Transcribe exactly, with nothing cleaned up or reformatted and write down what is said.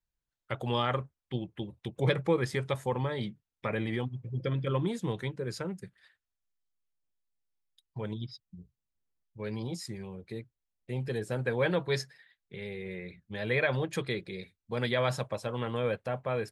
acomodar tu, tu, tu cuerpo de cierta forma y para el idioma es justamente lo mismo. Qué interesante. Buenísimo. Buenísimo, qué, qué interesante. Bueno, pues eh, me alegra mucho que, que, bueno, ya vas a pasar una nueva etapa